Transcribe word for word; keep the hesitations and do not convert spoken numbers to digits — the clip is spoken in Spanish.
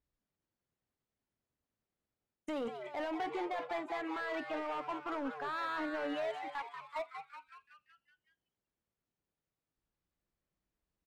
Sí, el hombre tiende a pensar mal y que me va a comprar un carro y eso.